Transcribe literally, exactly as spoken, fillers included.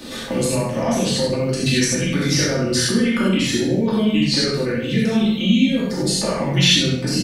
Разнообразно, что вот интересно, и профессиональным историкам, и филологам, и литературоведам, и просто обычным посетителям.